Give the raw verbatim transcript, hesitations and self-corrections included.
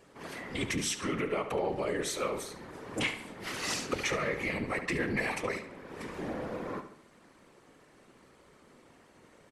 You two screwed it up all by yourselves. But try again, my dear Natalie.